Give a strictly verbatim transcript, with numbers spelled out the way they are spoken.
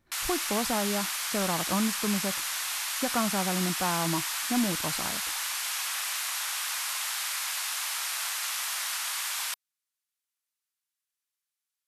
huippuosaajia, seuraavat onnistumiset ja kansainvälinen pääoma ja muut osaajat.